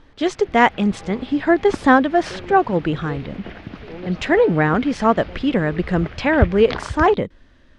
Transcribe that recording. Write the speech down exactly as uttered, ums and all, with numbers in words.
Just at that instant he heard the sound of a struggle behind him, and turning round he saw that Peter had become terribly excited.